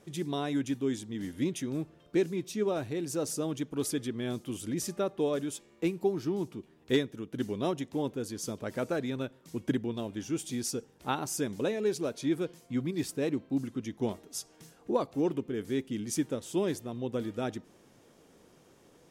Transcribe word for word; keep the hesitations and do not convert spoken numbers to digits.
de maio de dois mil e vinte e um, permitiu a realização de procedimentos licitatórios em conjunto entre o Tribunal de Contas de Santa Catarina, o Tribunal de Justiça, a Assembleia Legislativa e o Ministério Público de Contas. O acordo prevê que licitações na modalidade